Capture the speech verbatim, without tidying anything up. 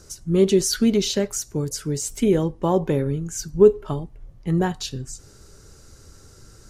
Major Swedish exports were steel, ball bearings, wood pulp, and matches.